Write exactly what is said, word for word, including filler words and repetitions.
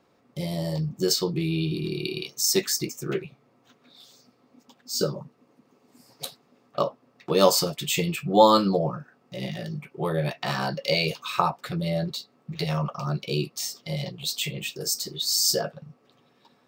and this will be sixty-three. So, oh, we also have to change one more, and we're going to add a hop command down on eight and just change this to seven.